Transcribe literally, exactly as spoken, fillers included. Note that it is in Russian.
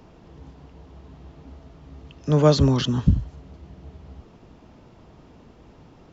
ну возможно